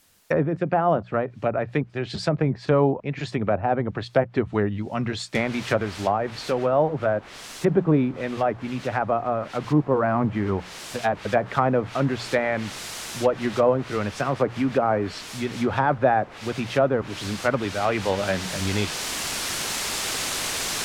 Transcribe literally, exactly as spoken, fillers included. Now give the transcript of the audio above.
It's a balance, right? But I think there's just something so interesting about having a perspective where you understand each other's lives so well that typically in life you need to have a, a, a group around you that that kind of understand what you're going through. And it sounds like you guys, you, you have that with each other, which is incredibly valuable and, and unique.